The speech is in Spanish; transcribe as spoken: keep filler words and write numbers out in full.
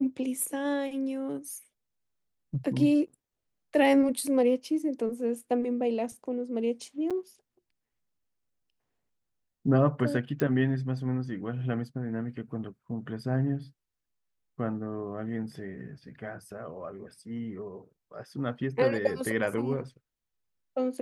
cumplís años. Ujú. Aquí traen muchos mariachis, entonces también bailas con los mariachis, digamos. No, pues aquí también es más o menos igual, es la misma dinámica cuando cumples años, cuando alguien se, se casa o algo así, o hace una fiesta Ah, no, de, cuando te se casan, gradúas. cuando